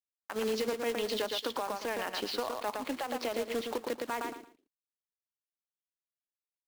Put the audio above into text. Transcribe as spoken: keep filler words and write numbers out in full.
আমি নিজের ব্যাপারে নিজে যথেষ্ট কনসার্ন আছি, সো তখন কিন্তু আমি চাইলে চুজ করতে পারি।